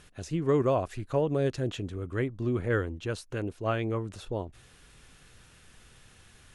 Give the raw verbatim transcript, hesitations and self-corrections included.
As he rode off, he called my attention to a great blue heron just then flying over the swamp.